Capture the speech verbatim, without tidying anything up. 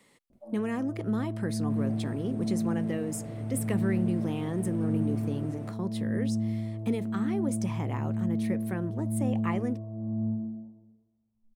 Now, when I look at my personal growth journey, which is one of those discovering new lands and learning new things and cultures, and if I was to head out on a trip from, let's say, island